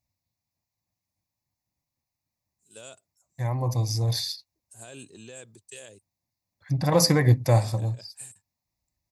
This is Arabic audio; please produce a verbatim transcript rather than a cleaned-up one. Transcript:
لا. يا عم ما تهزرش. هل اللاعب بتاعي. انت خلاص كده جبتها خلاص.